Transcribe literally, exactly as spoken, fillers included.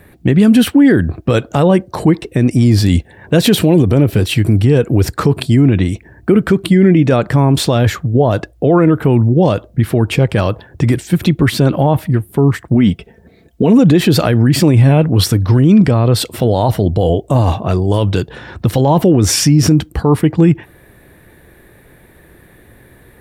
Maybe I'm just weird, but I like quick and easy. That's just one of the benefits you can get with CookUnity. Go to cookunity.com slash what or enter code WHAT before checkout to get fifty percent off your first week. One of the dishes I recently had was the Green Goddess Falafel Bowl. Oh, I loved it. The falafel was seasoned perfectly.